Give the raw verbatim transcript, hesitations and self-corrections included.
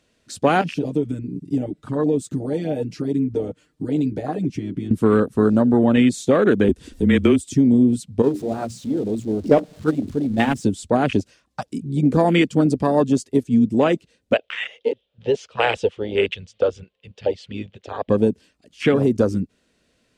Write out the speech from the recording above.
splash other than, you know, Carlos Correa and trading the reigning batting champion for for a number one ace starter. They they made those two moves both last year. Those were yep. pretty pretty massive splashes. You can call me a Twins apologist if you'd like, but it, this class of free agents doesn't entice me at the top of it. Shohei doesn't